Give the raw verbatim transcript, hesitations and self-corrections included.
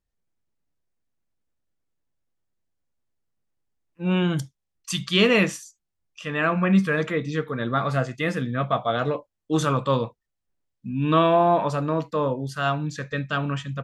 Mm, si quieres generar un buen historial crediticio con el banco, o sea, si tienes el dinero para pagarlo, úsalo todo. No, o sea, no todo, usa un setenta, un ochenta